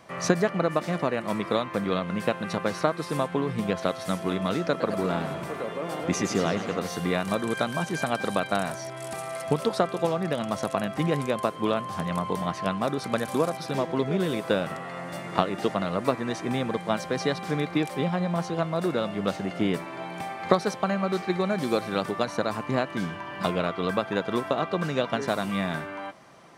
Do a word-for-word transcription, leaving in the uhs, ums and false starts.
Sejak merebaknya varian Omikron, penjualan meningkat mencapai seratus lima puluh hingga seratus enam puluh lima liter per bulan. Di sisi lain, ketersediaan madu hutan masih sangat terbatas. Untuk satu koloni dengan masa panen tiga hingga empat bulan, hanya mampu menghasilkan madu sebanyak dua ratus lima puluh mililiter. Hal itu karena lebah jenis ini merupakan spesies primitif yang hanya menghasilkan madu dalam jumlah sedikit. Proses panen madu trigona juga harus dilakukan secara hati-hati, agar ratu lebah tidak terluka atau meninggalkan sarangnya.